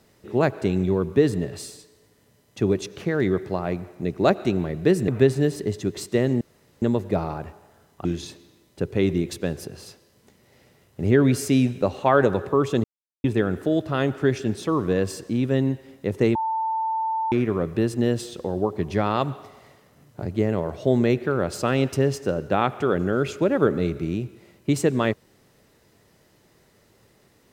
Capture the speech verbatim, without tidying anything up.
neglecting your business. To which Carrie replied, neglecting my business? My business is to extend the kingdom of God, to pay the expenses. And here we see the heart of a person who believes they're in full-time Christian service, even if they or a business or work a job, again, or a homemaker, a scientist, a doctor, a nurse, whatever it may be. He said, my